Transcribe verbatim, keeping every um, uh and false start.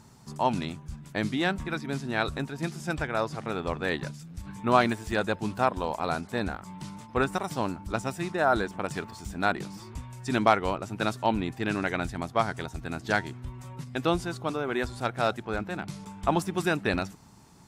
Omni envían y reciben señal en trescientos sesenta grados alrededor de ellas. No hay necesidad de apuntarlo a la antena. Por esta razón, las hace ideales para ciertos escenarios. Sin embargo, las antenas Omni tienen una ganancia más baja que las antenas Yagi. Entonces, ¿cuándo deberías usar cada tipo de antena? Ambos tipos de antenas